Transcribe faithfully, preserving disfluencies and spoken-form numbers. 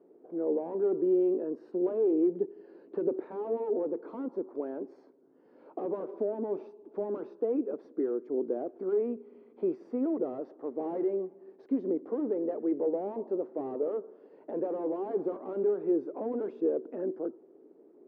no longer being enslaved to the power or the consequence of our former, former state of spiritual death. Three, he sealed us, providing, excuse me, proving that we belong to the Father and that our lives are under his ownership and protection.